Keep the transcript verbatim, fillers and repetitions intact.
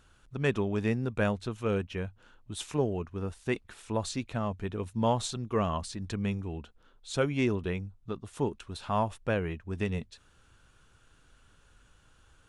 The middle, within the belt of verdure, was floored with a thick, flossy carpet of moss and grass intermingled, so yielding that the foot was half buried within it.